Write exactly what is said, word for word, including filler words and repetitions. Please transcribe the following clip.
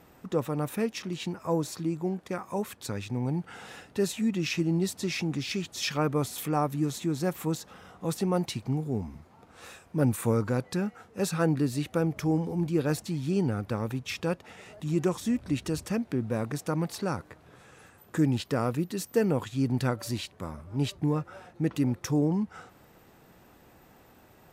auf einer fälschlichen Auslegung der Aufzeichnungen des jüdisch-hellenistischen Geschichtsschreibers Flavius Josephus aus dem antiken Rom. Man folgerte, es handle sich beim Turm um die Reste jener Davidstadt, die jedoch südlich des Tempelberges damals lag. König David ist dennoch jeden Tag sichtbar, nicht nur mit dem Turm,